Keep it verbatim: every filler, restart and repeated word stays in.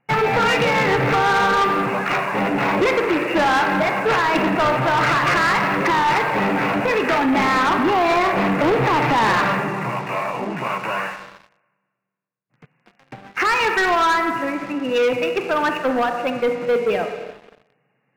Here. Thank you so much for watching this video.